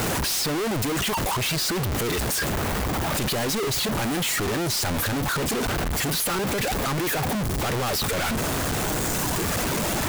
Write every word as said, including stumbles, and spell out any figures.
سون دل خوشی سۭتۍ بٔرِتھ تِکیازِ أسۍ چھِ پننٮ۪ن شُرٮ۪ن سبقن خٲطرٕ ہندوستان پٮ۪ٹھ امریکہ کُن پرواز کران